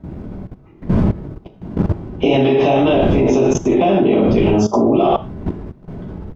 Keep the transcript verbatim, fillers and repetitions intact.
Enligt henne finns ett stipendium till en skola.